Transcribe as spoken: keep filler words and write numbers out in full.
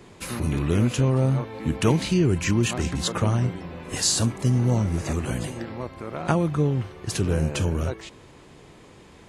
When you learn Torah, you don't hear a Jewish baby's cry. There's something wrong with your learning. Our goal is to learn Torah